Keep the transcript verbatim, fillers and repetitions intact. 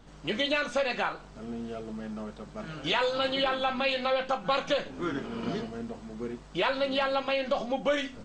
ñu ngi ñaan Sénégal. yal nañu yàlla may nawet ab barke. yal nañu yàlla may nawet ab barke. yal nañu yàlla may ndox mu bëri. yal nañu yàlla may ndox mu bëri.